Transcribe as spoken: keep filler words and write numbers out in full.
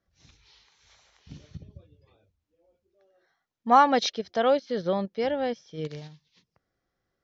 мамочки второй сезон первая серия